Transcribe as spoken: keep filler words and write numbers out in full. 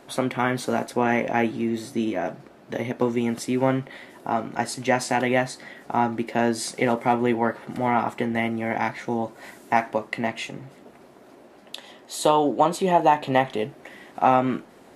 sometimes, so that's why I use the uh, the Hippo V N C one. Um, I suggest that, I guess, um, because it'll probably work more often than your actual MacBook connection. So once you have that connected, um,